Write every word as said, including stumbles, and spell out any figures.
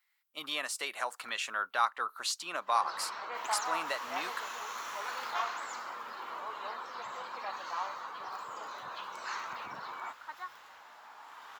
Indiana State Health Commissioner Doctor Christina Box explained that new...